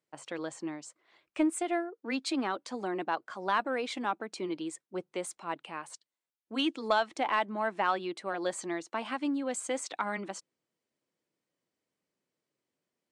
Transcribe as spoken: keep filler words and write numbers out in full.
Podcaster listeners, consider reaching out to learn about collaboration opportunities with this podcast. We'd love to add more value to our listeners by having you assist our investors.